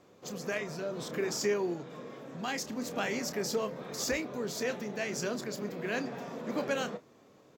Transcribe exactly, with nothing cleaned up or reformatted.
Nos últimos dez anos cresceu mais que muitos países, cresceu cem por cento em dez anos, cresceu muito grande. E o cooperativo